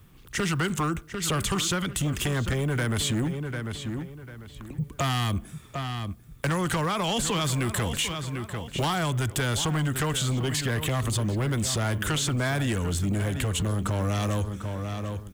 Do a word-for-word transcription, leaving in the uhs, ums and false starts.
Tricia Binford Tricia starts Binford. her seventeenth campaign at M S U. At M S U. Um, um, and Northern Colorado also has a new coach. Wild that uh, so many new coaches in the Big Sky Conference on the women's side. Kristen Matteo is the new head coach of Northern Colorado.